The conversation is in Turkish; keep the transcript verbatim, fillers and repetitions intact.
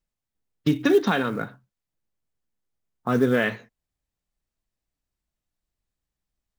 Gittin mi Tayland'a? Hadi be.